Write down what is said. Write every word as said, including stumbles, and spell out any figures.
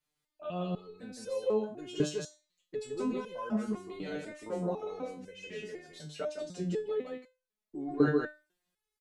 Um, and so there's just, it's really hard for me, I think, for a lot of Michiganders and stuff to get like uber